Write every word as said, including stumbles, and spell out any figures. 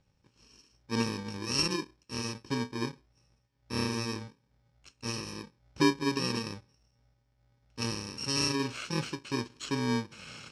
And on the right, uh, people, uh, uh, people that are uh, highly sensitive to